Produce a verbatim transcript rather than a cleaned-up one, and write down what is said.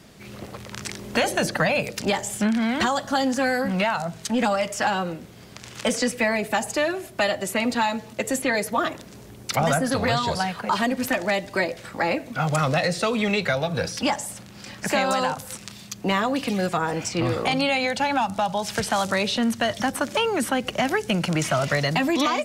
This is great. Yes. Mm-hmm. Palette cleanser. Yeah. You know, it's um, it's just very festive, but at the same time, it's a serious wine. Oh, this that's is a delicious. Real one hundred percent red grape, right? Oh, wow. That is so unique. I love this. Yes. Okay, so, what else? Now we can move on to... Uh-huh. And, you know, you're talking about bubbles for celebrations, but that's the thing. It's like everything can be celebrated. Every day.